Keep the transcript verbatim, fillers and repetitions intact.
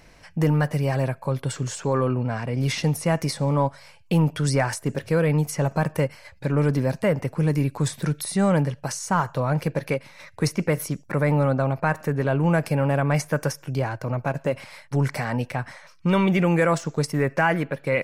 del materiale raccolto sul suolo lunare. Gli scienziati sono entusiasti perché ora inizia la parte per loro divertente, quella di ricostruzione del passato, anche perché questi pezzi provengono da una parte della Luna che non era mai stata studiata, una parte vulcanica. Non mi dilungherò su questi dettagli perché